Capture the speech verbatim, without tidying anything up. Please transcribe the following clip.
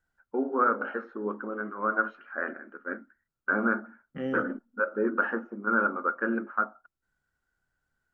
هو باحس هو كمان إن هو نفس الحالة، أنت فاهم؟ أنا ب إمم. ب بقيت باحس إن أنا لمّا باكلّم حد